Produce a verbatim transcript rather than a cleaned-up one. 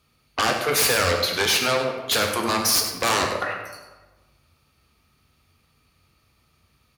I prefer a traditional gentleman's barber.